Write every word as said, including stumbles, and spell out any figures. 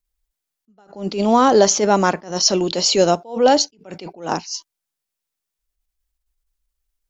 Va continuar la seva marca de salutació de pobles i particulars.